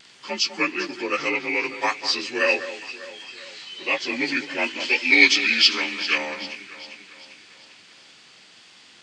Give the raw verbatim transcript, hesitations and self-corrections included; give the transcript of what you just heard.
Consequently, we've got a hell of a lot of bats as well. But that's a lovely plant, and I've got loads of these around the garden.